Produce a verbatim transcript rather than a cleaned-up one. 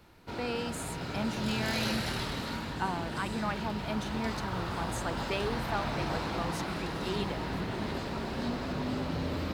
Space, engineering. Uh, I, you know, I had an engineer tell me once, like, they felt they were the most creative